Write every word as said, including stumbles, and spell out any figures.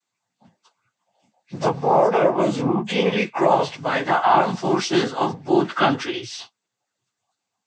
The border was routinely crossed by the armed forces of both countries.